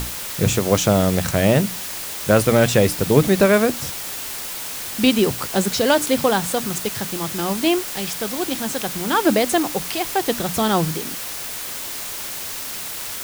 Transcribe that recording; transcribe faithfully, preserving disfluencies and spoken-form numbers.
היושב ראש המכהן, ואז זאת אומרת שההסתדרות מתערבת? בדיוק. אז כשלא הצליחו לאסוף מספיק חתימות מהעובדים, ההסתדרות נכנסת לתמונה ובעצם עוקפת את רצון העובדים.